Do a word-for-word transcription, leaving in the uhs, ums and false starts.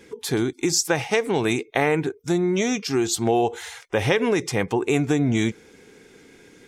to is the heavenly and the New Jerusalem, or the heavenly temple in the New